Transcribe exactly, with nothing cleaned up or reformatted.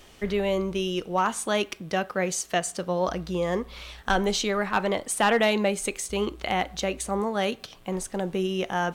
We're doing the Weiss Lake Duck Race Festival again. Um, this year we're having it Saturday, May sixteenth at Jake's on the Lake, and it's going to be a